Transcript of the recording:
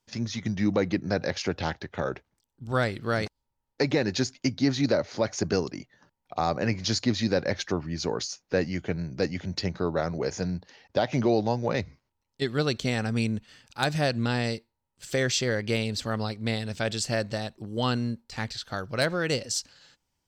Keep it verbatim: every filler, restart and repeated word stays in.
things you can do by getting that extra tactic card. Right, right. Again, it just it gives you that flexibility, um, and it just gives you that extra resource that you can that you can tinker around with, and that can go a long way. It really can. I mean, I've had my fair share of games where I'm like, man, if I just had that one tactics card, whatever it is,